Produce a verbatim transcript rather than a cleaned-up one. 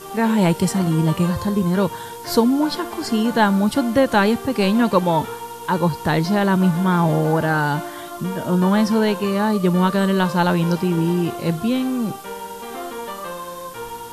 y hay que salir, hay que gastar dinero. Son muchas cositas, muchos detalles pequeños como acostarse a la misma hora. No, no eso de que ay, yo me voy a quedar en la sala viendo T V. Es bien...